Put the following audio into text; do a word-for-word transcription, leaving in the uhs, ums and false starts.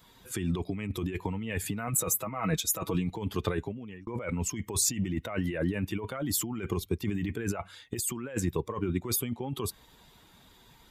Il documento di economia e finanza stamane c'è stato l'incontro tra i comuni e il governo sui possibili tagli agli enti locali, sulle prospettive di ripresa e sull'esito proprio di questo incontro.